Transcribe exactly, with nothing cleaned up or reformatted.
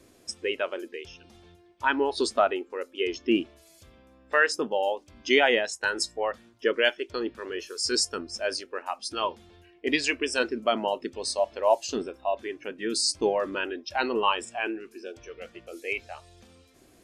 data validation. I'm also studying for a PhD. First of all, G I S stands for Geographical Information Systems, as you perhaps know. It is represented by multiple software options that help you introduce, store, manage, analyze, and represent geographical data.